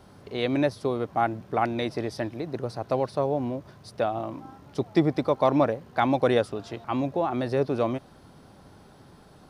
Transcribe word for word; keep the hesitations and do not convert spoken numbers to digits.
AMNS जो plant नहीं recently दीर्घ सात वर्ष हम मु चुक्तिभित्तिक कर्म रे काम करि आसुछि। हमको आमे जेहेतु जमी